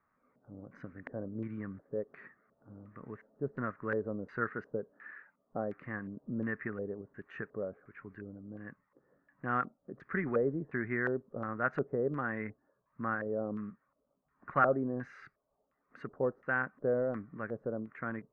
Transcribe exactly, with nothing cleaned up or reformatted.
I want something kind of medium thick, uh, but with just enough glaze on the surface that I can manipulate it with the chip brush, which we'll do in a minute. Now, it's pretty wavy through here. Uh, that's okay. My my um, cloudiness supports that there. I'm, like I said, I'm trying to